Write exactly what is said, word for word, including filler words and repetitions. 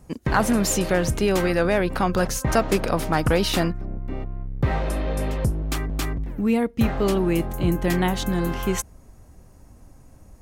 Asylum seekers deal with a very complex topic of migration. We are people with international history.